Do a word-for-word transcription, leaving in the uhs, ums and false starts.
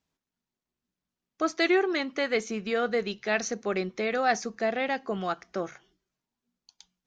Posteriormente decidió dedicarse por entero a su carrera como actor.